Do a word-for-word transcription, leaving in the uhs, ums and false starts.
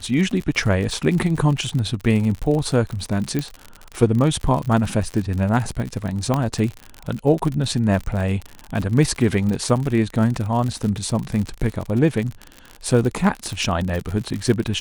usually portray a slinking consciousness of being in poor circumstances, for the most part manifested in an aspect of anxiety, an awkwardness in their play, and a misgiving that somebody is going to harness them to something to pick up a living, so the cats of shy neighbourhoods exhibit a